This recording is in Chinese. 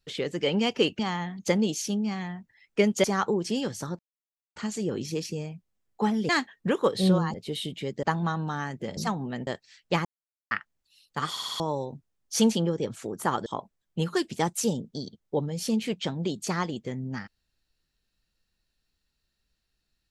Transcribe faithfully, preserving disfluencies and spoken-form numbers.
学这个应该可以啊，整理心啊，跟家务其实有时候它是有一些些关联。那如果说啊，嗯、就是觉得当妈妈的，像我们的压力大，然后心情有点浮躁的时候，你会比较建议我们先去整理家里的哪